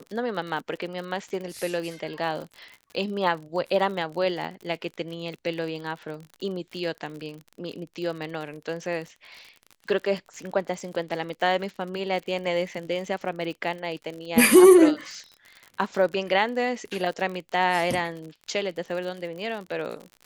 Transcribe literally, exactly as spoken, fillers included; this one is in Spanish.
no mi mamá, porque mi mamá tiene el pelo bien delgado. Es mi abue- era mi abuela la que tenía el pelo bien afro y mi tío también, mi, mi tío menor. Entonces, creo que es cincuenta cincuenta. La mitad de mi familia tiene descendencia afroamericana y tenían afros, afros bien grandes y la otra mitad eran cheles de saber dónde vinieron, pero